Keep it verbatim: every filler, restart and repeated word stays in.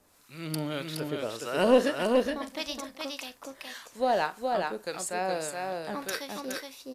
Mmh, tout à fait par hasard. Un peu des coquettes. Voilà, voilà, un peu comme ça, un peu entre filles.